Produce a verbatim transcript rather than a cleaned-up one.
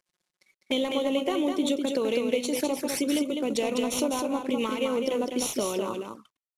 Nella modalità multigiocatore invece sarà possibile equipaggiare una sola arma primaria oltre alla pistola.